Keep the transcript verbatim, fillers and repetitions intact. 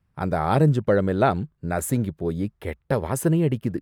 அந்த ஆரஞ்சு பழமெல்லாம் நசுங்கிப் போயி கெட்ட வாசனை அடிக்குது.